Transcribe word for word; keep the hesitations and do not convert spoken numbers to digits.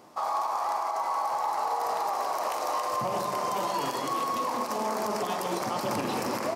Post competition.